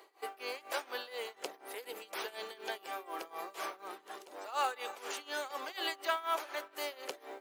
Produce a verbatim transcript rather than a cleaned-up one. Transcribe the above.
के कमले फिर भी चैन नहीं आना। सारी खुशियां मिल जावन ते